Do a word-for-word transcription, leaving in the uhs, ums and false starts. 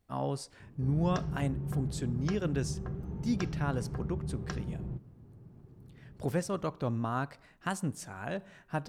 aus nur ein funktionierendes digitales Produkt zu kreieren. Professor Doktor Mark Hassenzahl hat